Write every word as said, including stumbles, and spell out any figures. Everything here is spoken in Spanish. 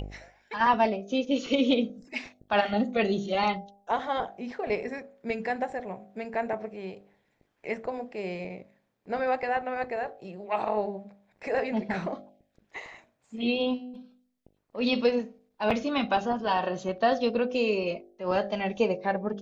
Ah, vale, sí, sí, sí. Para no desperdiciar. Ajá, híjole, ese- me encanta hacerlo, me encanta porque es como que no me va a quedar, no me va a quedar y wow, queda bien rico. Sí. Sí. Oye, pues a ver si me pasas las recetas. Yo creo que te voy a tener que dejar porque